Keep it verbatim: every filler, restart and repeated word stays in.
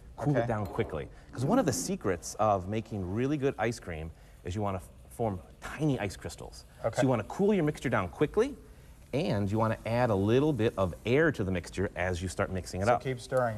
cool okay. it down quickly. Because one of the secrets of making really good ice cream is you want to form tiny ice crystals. Okay. So you want to cool your mixture down quickly, and you want to add a little bit of air to the mixture as you start mixing it so up. So keep stirring.